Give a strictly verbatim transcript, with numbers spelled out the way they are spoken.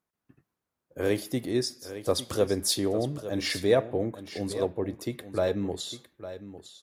Richtig ist, dass Prävention ein Schwerpunkt unserer Politik bleiben muss.